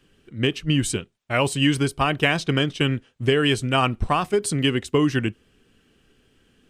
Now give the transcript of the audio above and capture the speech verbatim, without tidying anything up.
Mitch Musin. I also use this podcast to mention various nonprofits and give exposure to